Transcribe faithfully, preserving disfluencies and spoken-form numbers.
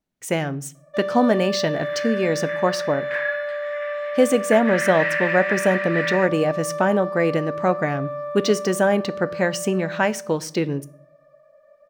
exams, the culmination of two years of coursework. His exam results will represent the majority of his final grade in the program, which is designed to prepare senior high school students.